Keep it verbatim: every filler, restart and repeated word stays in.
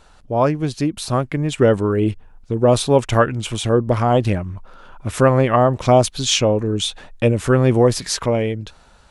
While he was deep sunk in his reverie, the rustle of tartans was heard behind him. A friendly arm clasped his shoulders, and a friendly voice exclaimed,